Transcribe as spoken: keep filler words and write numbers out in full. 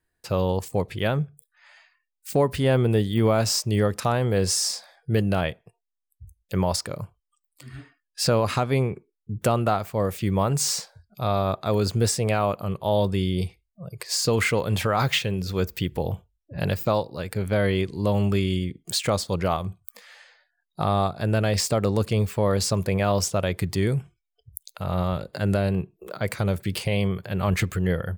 till four p.m. four p.m. in the U S, New York time is midnight in Moscow. Mm-hmm. So having done that for a few months, uh, I was missing out on all the like social interactions with people. And it felt like a very lonely, stressful job. Uh, and then I started looking for something else that I could do. Uh, and then I kind of became an entrepreneur.